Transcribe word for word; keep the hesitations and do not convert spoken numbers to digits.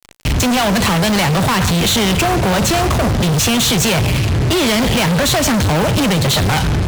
今天我们讨论的两个话题是中国监控领先世界，一人两个摄像头意味着什么？